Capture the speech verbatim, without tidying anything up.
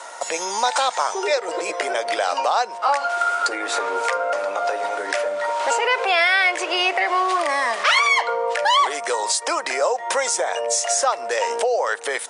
Ping matapang pero di pinaglaban. Oh. Two years ago, namatay yung girlfriend ko. Masarap yan. Sige, try mo muna. Regal Studio presents Sunday, four fifty.